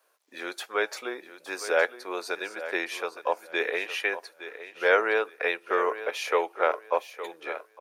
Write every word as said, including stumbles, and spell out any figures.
Ultimately, this act was an imitation of the ancient Mauryan Emperor Ashoka of India.